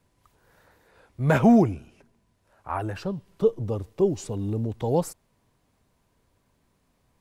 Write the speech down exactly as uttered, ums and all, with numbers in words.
مهول علشان تقدر توصل لمتوسط